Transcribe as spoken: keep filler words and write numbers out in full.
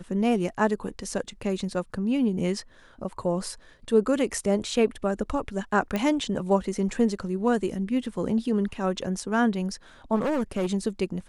paraphernalia adequate to such occasions of communion is, of course, to a good extent shaped by the popular apprehension of what is intrinsically worthy and beautiful in human carriage and surroundings on all occasions of dignified